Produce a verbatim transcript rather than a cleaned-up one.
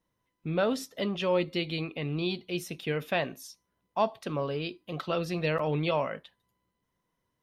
Most enjoy digging and need a secure fence, optimally enclosing their own yard.